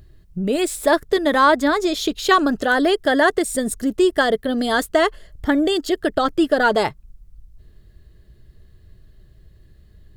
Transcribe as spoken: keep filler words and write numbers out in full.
में सख्त नराज आं जे शिक्षा मंत्रालय कला ते संस्कृति कार्यक्रमें आस्तै फंडें च कटौती करा दा ऐ।